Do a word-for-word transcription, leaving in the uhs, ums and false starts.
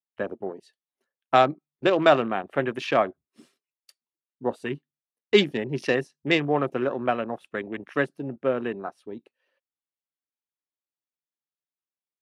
They're the boys. Um, Little Melon Man, friend of the show. Rossi. Evening, he says. Me and one of the Little Melon offspring were in Dresden and Berlin last week.